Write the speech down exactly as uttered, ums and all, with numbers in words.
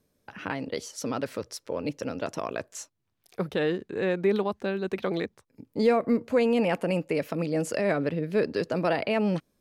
Heinrich som hade fötts på nittonhundratalet. Okej, det låter lite krångligt. Ja, poängen är att han inte är familjens överhuvud utan bara en